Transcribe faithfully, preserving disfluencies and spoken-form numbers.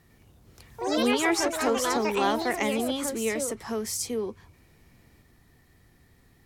We are supposed to love our enemies. We are supposed to